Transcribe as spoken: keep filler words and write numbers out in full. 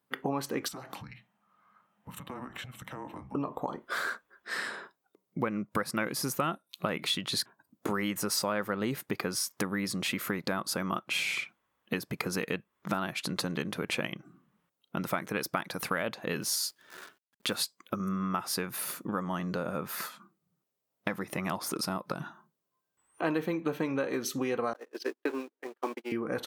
almost exactly with the direction of the caravan. Well, not quite. When Briss notices that, like, she just breathes a sigh of relief, because the reason she freaked out so much is because it had vanished and turned into a chain. And the fact that it's back to thread is just a massive reminder of everything else that's out there. And I think the thing that is weird about it is it didn't encumber you at